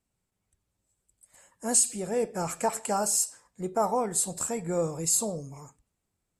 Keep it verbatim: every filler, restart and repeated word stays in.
Inspirées par Carcass, les paroles sont très gore et sombres.